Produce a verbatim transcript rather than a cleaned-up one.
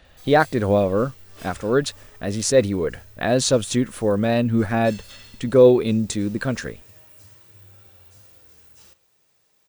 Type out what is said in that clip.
He acted, however, afterwards, as he said he would, as substitute for a man who had to go into the country.